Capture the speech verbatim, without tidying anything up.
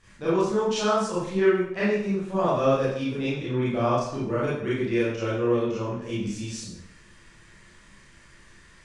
There was no chance of hearing anything further that evening in regards to Brevet Brigadier General John A B C Smith.